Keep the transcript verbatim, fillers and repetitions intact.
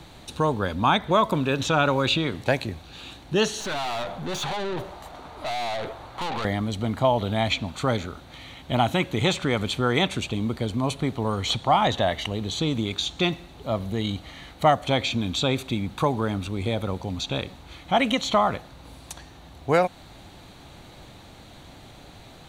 program. Mike, welcome to Inside O S U. Thank you. This, uh, this whole uh, program has been called a national treasure. And I think the history of it's very interesting because most people are surprised, actually, to see the extent of the fire protection and safety programs we have at Oklahoma State. How did it get started? Well,